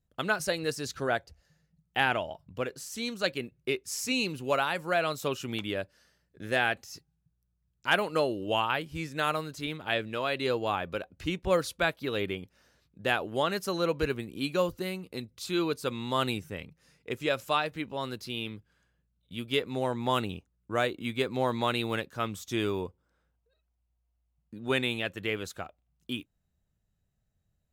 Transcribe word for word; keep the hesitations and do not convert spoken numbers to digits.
I'm not saying this is correct at all, but it seems like an, it seems what I've read on social media that I don't know why he's not on the team. I have no idea why, but people are speculating that one, it's a little bit of an ego thing, and two, it's a money thing. If you have five people on the team, you get more money, right? You get more money when it comes to winning at the Davis Cup. Eat.